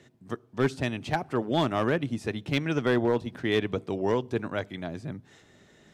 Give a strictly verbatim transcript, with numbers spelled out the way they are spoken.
verse ten, in chapter one already, he said, he came into the very world he created, but the world didn't recognize him.